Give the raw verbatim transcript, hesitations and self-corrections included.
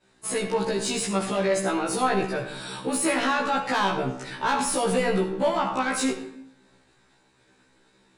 Essa importantíssima floresta amazônica, o cerrado acaba absorvendo boa parte